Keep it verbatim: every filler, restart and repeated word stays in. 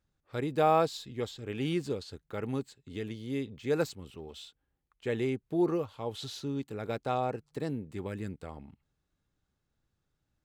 ہری داس، یۅس ریلیز ٲسٕکھ کٔرمٕژ ییٚلہِ یہِ جیلس منز اوس، چلییہِ پوٗرٕ ہوسہٕ سۭتۍ لگاتار ترٚٮ۪ن دیوالین تام۔